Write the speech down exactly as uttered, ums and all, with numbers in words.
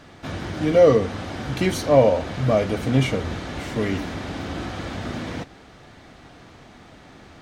You know, gifts are, by definition, free.